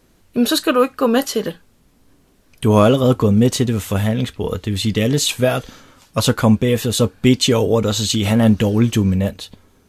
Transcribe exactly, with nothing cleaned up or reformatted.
jamen så skal du ikke gå med til det. Du har allerede gået med til det ved forhandlingsbordet. Det vil sige, det er lidt svært, og så komme bagefter og så bitche over det, og så sige, han er en dårlig dominant.